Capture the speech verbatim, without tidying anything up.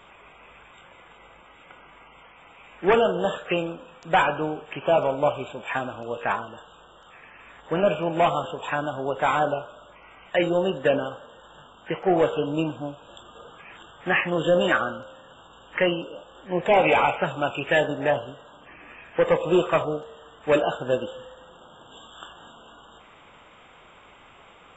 ولم نختم بعد كتاب الله سبحانه وتعالى، ونرجو الله سبحانه وتعالى أن يمدنا بقوة منه نحن جميعا كي نتابع فهم كتاب الله وتطبيقه والأخذ به.